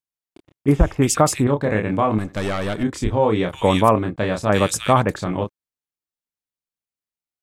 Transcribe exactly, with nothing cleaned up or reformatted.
Lisäksi kaksi Jokereiden valmentajaa ja yksi H I F K:n valmentaja saivat kahdeksan ottelua.